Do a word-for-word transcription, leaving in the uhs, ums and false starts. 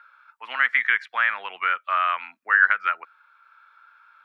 I was wondering if you could explain a little bit um, where your head's at with